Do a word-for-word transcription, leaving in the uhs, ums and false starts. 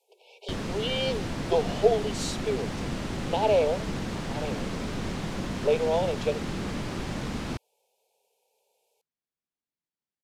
He breathed the Holy Spirit, not air, not air. Later on in Genesis,